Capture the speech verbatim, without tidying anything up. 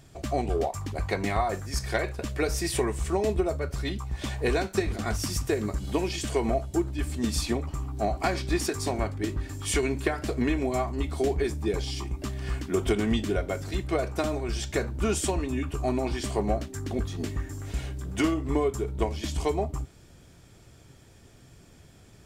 endroit. La caméra est discrète, placée sur le flanc de la batterie. Elle intègre un système d'enregistrement haute définition en H D sept cent vingt p sur une carte mémoire micro S D H C. L'autonomie de la batterie peut atteindre jusqu'à deux cents minutes en enregistrement continu. Deux modes d'enregistrement.